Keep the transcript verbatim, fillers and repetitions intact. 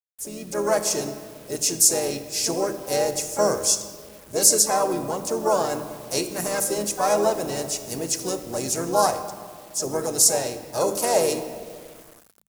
Feed direction, it should say short edge first. This is how we want to run eight and a half inch by eleven inch image clip laser light. So we're going to say, okay,